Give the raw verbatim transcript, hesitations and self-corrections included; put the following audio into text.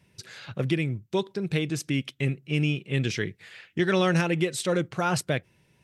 of getting booked and paid to speak in any industry. You're going to learn how to get started prospecting,